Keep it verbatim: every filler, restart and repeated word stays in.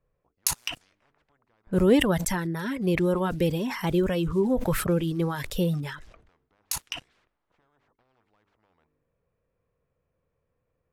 Rũĩ rwa Tana nĩruo rwa mbere harĩ ũraihu gũkũ bũrũri-inĩ wa Kenya.